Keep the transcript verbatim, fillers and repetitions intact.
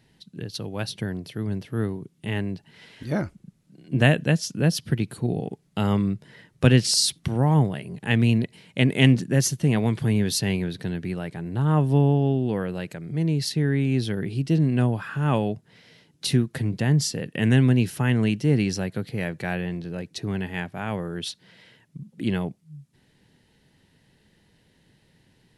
it's a Western through and through, and yeah, that that's that's pretty cool. Um, but it's sprawling. I mean, and and that's the thing. At one point, he was saying it was going to be like a novel or like a mini series, or he didn't know how to condense it. And then when he finally did, he's like, okay, I've got it into like two and a half hours. You know.